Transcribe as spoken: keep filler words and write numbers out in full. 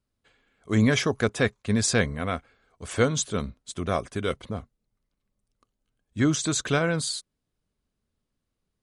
Och inga tjocka täcken i sängarna, och fönstren stod alltid öppna. Eustace Clarence